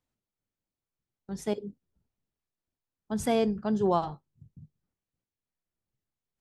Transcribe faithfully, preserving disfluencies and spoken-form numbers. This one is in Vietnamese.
Con sen, con sen, con rùa.